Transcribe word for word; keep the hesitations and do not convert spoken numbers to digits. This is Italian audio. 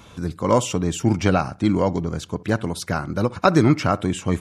del Colosso dei Surgelati, luogo dove è scoppiato lo scandalo, ha denunciato i suoi